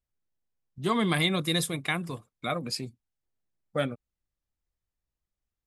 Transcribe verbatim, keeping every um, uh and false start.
Yo me imagino, tiene su encanto, claro que sí. Bueno,